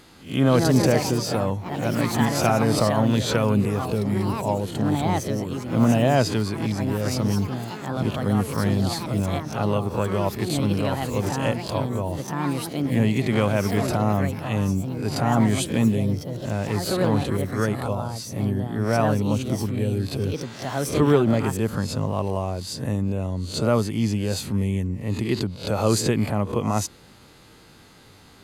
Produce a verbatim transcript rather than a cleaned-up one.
You know, it's in Texas, so that makes me excited. It's our only show in D F W all of twenty twenty-four. And when they asked, it was an easy yes. I mean, you get to bring your friends. You know, I love to play golf, get to swing the golf, love to talk golf. You know, you get to go have a good time, and the time you're spending uh, is going to a great cause. And you're, you're rallying a bunch of people together to, to really make a difference in a lot of lives. And um, so that was an easy yes for me. And, and to get to, to host it and kind of put my